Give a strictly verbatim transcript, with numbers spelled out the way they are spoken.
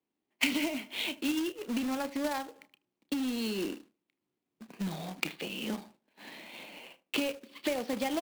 Y vino a la ciudad y... No, qué feo. Qué feo. O sea, ya